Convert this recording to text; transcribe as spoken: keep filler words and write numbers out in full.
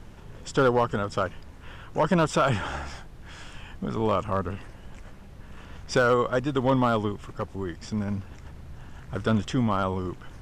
started walking outside. Walking outside was a lot harder. So I did the one mile loop for a couple weeks, and then I've done the two mile loop.